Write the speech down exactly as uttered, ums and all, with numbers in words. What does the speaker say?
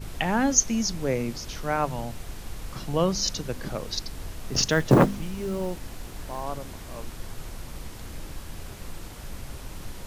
As these waves travel close to the coast, they start to feel the bottom of